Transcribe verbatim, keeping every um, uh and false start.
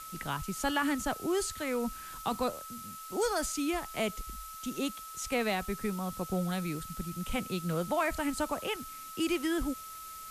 gratis. Så lader han sig udskrive og gå ud og siger, at de ikke skal være bekymrede for coronavirusen, fordi den kan ikke noget. Hvorefter han så går ind i Det Hvide Hus